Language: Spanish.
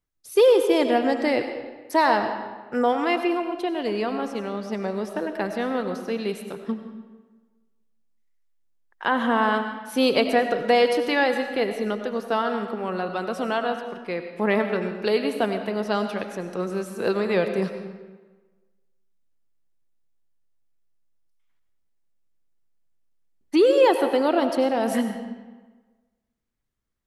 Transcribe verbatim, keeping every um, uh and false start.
Sí, sí, realmente, o sea, no me fijo mucho en el idioma, sino si me gusta la canción, me gustó y listo. Ajá, sí, exacto. De hecho, te iba a decir que si no te gustaban como las bandas sonoras, porque, por ejemplo, en mi playlist también tengo soundtracks, entonces es muy divertido. Sí, hasta tengo rancheras.